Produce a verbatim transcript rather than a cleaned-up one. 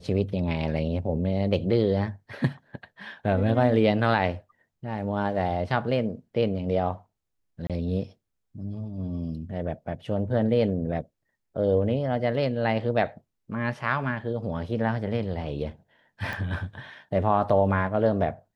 ชีวิตยังไงอะไรอย่างเงี้ยผมเนี่ยเด็กดื้อนะแบบอืไม่ค่อยเรียนมเท่าไหร่ได้มัวแต่ชอบเล่นเต้นอย่างเดียวอะไรอย่างนี้อืมแต่แบบแบบชวนเพื่อนเล่นแบบเออวันนี้เราจะเล่นอะไรคือแบบมาเช้ามาคือหัวคิดแล้วว่าจะเล่นอะไรอย่างเงี้ยแต่พอโตมาก็เริ่มแบบ